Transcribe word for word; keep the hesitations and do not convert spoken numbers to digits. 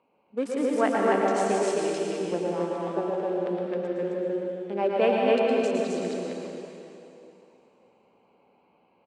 This is what I want to say to you when I'm old, and I beg you to listen to me.